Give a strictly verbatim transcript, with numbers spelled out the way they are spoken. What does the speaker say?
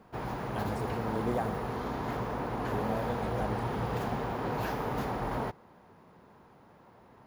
อ่านหนังสือพิมพ์นี้หรือยังหรือไม่ก็ติดตาม